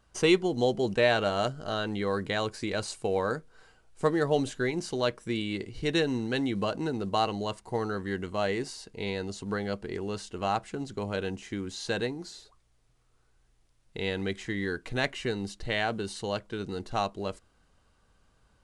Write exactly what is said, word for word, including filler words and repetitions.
Disable mobile data on your Galaxy S four. From your home screen, select the hidden menu button in the bottom left corner of your device, and this will bring up a list of options. Go ahead and choose Settings, and make sure your Connections tab is selected in the top left.